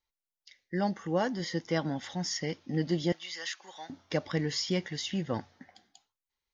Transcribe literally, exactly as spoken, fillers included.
L'emploi de ce terme en français ne devient d'usage courant qu'après le siècle suivant.